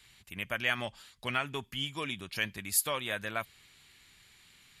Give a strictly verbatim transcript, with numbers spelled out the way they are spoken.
Ne parliamo con Aldo Pigoli, docente di storia della